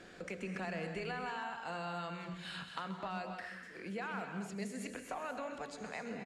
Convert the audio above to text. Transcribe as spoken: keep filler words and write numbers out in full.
Marketing, kar je delala, um, ampak ja, mislim, jaz sem si predstavljala, da bom pač, ne vem,